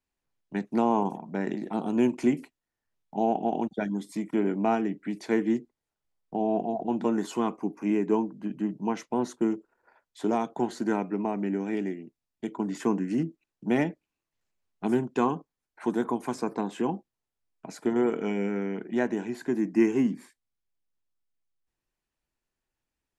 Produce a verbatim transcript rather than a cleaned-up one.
Maintenant, ben, en, en un clic, on, on- on diagnostique le mal et puis très vite, on, on- on donne les soins appropriés. Donc, de- de- moi, je pense que cela a considérablement amélioré les, les conditions de vie. Mais en même temps, il faudrait qu'on fasse attention parce que, euh, il y a des risques de dérive.